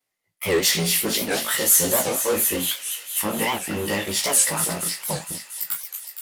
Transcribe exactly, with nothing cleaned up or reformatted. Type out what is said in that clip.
Fälschlich wird in der Presse leider häufig von Werten der Richterskala gesprochen.